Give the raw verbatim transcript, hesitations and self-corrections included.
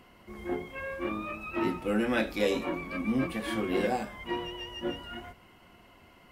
El problema es que hay mucha soledad.